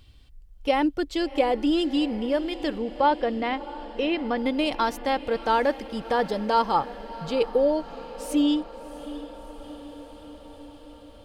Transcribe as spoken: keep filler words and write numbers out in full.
Camp च कैदियें गी नियमत रूपा कन्नै एह् मन्नने आस्तै प्रताड़त कीता जंदा हा जे ओह् सी.